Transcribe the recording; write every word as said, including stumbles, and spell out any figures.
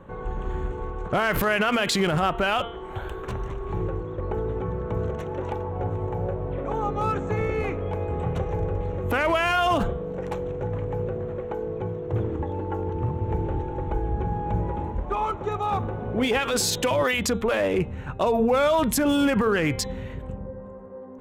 Alright, friend, I'm actually gonna hop out. Farewell! Don't give up! We have a story to play, a world to liberate.